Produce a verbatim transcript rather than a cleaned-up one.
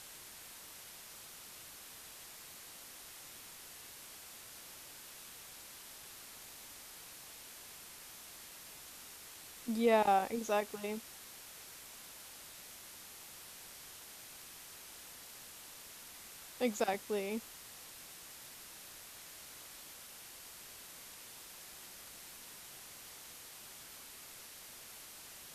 Yeah, exactly. Exactly.